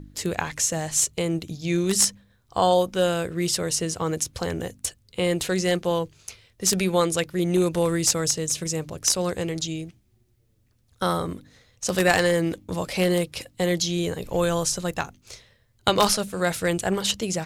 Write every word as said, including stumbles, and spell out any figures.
to access and use all the resources on its planet. And for example, this would be ones like renewable resources, for example, like solar energy, um, stuff like that, and then volcanic energy, like oil, stuff like that. Um, also for reference, I'm not sure the exact